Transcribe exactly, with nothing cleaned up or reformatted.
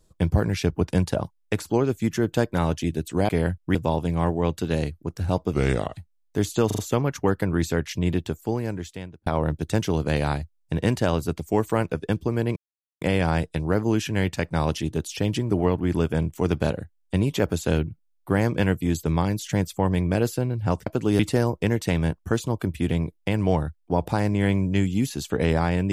in partnership with Intel. Explore the future of technology that's rapidly re-evolving our world today with the help of A I. There's still so much work and research needed to fully understand the power and potential of A I, and Intel is at the forefront of implementing A I and revolutionary technology that's changing the world we live in for the better. In each episode, Graham interviews the minds transforming medicine and health, rapidly retail, entertainment, personal computing, and more, while pioneering new uses for A I in the